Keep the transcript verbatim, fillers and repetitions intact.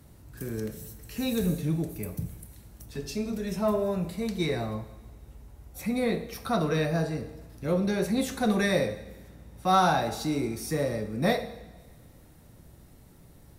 그 케이크 좀 들고 올게요. 제 친구들이 사온 케이크예요. 생일 축하 노래 해야지. 여러분들 생일 축하 노래 오, 육, 칠, 팔